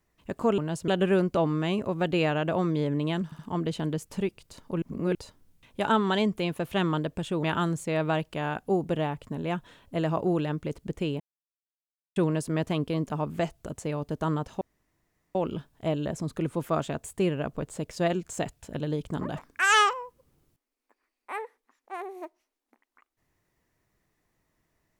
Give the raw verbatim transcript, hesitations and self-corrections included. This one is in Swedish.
Jag kollade som ledde runt om mig och värderade omgivningen om det kändes tryggt och lugnt. Jag ammar inte inför främmande personer jag anser verka oberäkneliga eller ha olämpligt beteende. Personer som jag tänker inte har vett att se åt ett annat håll eller som skulle få för sig att stirra på ett sexuellt sätt eller liknande.